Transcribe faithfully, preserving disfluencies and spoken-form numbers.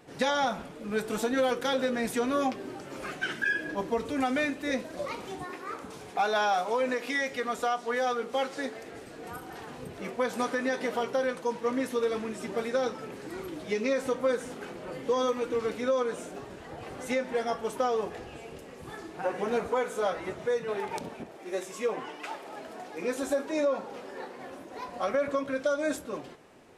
Ya nuestro señor alcalde mencionó oportunamente a la O N G que nos ha apoyado en parte, y pues no tenía que faltar el compromiso de la municipalidad, y en eso pues todos nuestros regidores siempre han apostado por poner fuerza y empeño y, y decisión. En ese sentido, al ver concretado esto,